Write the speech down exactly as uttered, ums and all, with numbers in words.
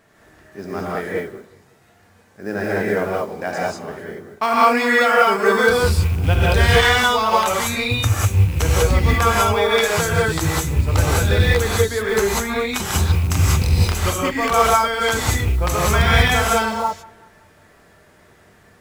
is my, my favorite. And then I hear Hero Album, that's, that's my favorite. On the rivers, let the dam water feed. Let the people come away with thirsty, so let the liquid spirit free. The people are thirsty, cause the man is